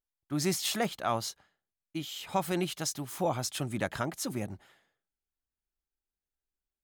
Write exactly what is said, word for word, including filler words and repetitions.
Du siehst schlecht aus. Ich hoffe nicht, dass du vorhast, schon wieder krank zu werden.«